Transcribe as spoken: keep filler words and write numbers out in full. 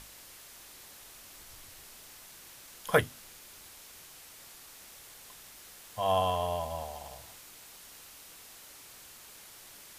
はい。あ